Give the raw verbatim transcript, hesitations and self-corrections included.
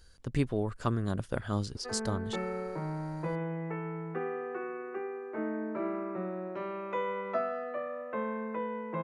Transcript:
The people were coming out of their houses, astonished.